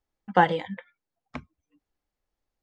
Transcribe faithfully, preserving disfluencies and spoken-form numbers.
parean.